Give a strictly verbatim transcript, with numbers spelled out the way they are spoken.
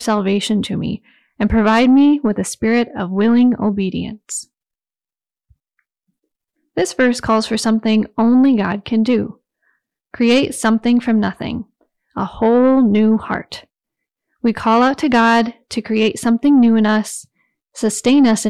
salvation to me, and provide me with a spirit of willing obedience. This verse calls for something only God can do. Create something from nothing, a whole new heart. We call out to God to create something new in us, sustain us in